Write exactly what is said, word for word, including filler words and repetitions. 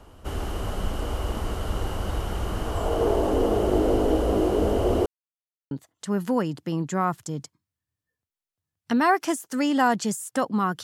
To avoid being drafted. America's three largest stock markets